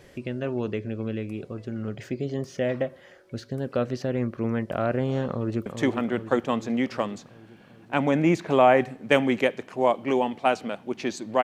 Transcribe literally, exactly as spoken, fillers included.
के अंदर वो देखने को मिलेगी। और जो नोटिफिकेशन सेट है उसके अंदर काफ़ी सारे इम्प्रूवमेंट आ रहे हैं। और जो two hundred protons and neutrons, and when these collide then we get the gluon plasma, which is right